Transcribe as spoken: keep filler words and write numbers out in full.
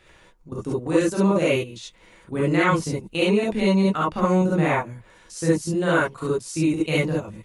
with the wisdom of age, renouncing any opinion upon the matter, since none could see the end of it.